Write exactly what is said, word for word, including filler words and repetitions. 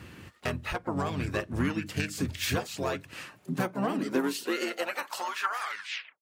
and pepperoni that really tasted just like pepperoni. There was, and I got close your eyes.